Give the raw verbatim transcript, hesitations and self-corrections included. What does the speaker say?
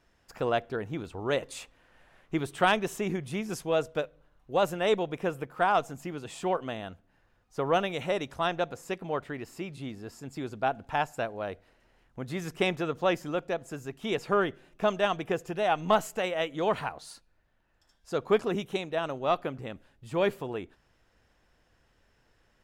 collector, and he was rich. He was trying to see who Jesus was, but wasn't able because of the crowd, since he was a short man. So running ahead, he climbed up a sycamore tree to see Jesus, since he was about to pass that way. When Jesus came to the place, he looked up and said, "Zacchaeus, hurry, come down, because today I must stay at your house." So quickly he came down and welcomed him joyfully.